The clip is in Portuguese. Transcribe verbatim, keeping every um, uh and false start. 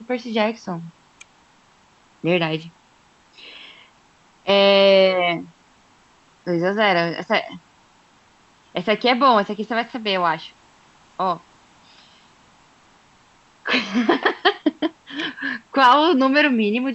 Percy Jackson. Verdade. É... dois a zero. Essa... essa aqui é bom. Essa aqui você vai saber, eu acho. Ó. Qual o número mínimo